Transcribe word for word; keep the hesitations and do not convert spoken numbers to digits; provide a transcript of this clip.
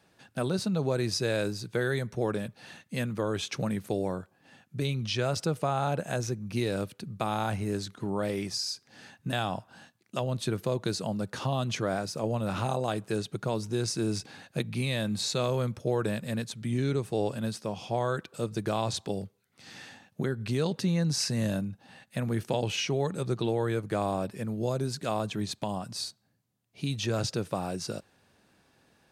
Now listen to what he says, very important, in verse twenty-four. Being justified as a gift by his grace. Now, I want you to focus on the contrast. I wanted to highlight this because this is, again, so important, and it's beautiful, and it's the heart of the gospel. We're guilty in sin, and we fall short of the glory of God. And what is God's response? He justifies us.